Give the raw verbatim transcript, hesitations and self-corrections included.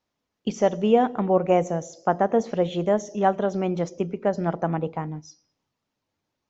Hi servia hamburgueses, patates fregides i altres menges típiques nord-americanes.